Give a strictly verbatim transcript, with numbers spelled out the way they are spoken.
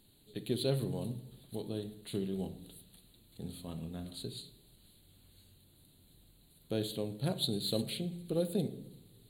it gives everyone what they truly want in the final analysis, based on perhaps an assumption, but I think